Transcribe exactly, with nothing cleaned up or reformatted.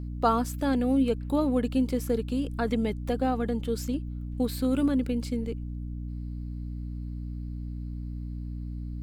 పాస్తాను ఎక్కువ ఉడికించేసరికి అది మెత్తగా అవడం చూసి ఉస్సూరుమనిపించింది.